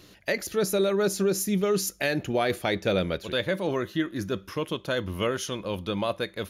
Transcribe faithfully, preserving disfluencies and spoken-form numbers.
Express L R S receivers and Wi-Fi telemetry. What I have over here is the prototype version of the Matek F